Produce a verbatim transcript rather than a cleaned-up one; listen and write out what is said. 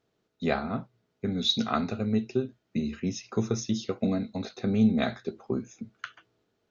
Ja, wir müssen andere Mittel wie Risikoversicherungen und Terminmärkte prüfen.